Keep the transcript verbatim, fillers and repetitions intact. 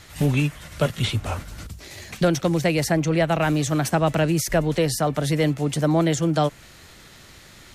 pugui participar. Doncs, com us deia, Sant Julià de Ramis, on estava previst que votés el president Puigdemont, és un dels